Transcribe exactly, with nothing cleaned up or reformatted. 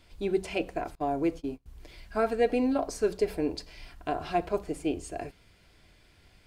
you would take that fire with you. However, there have been lots of different uh, hypotheses that have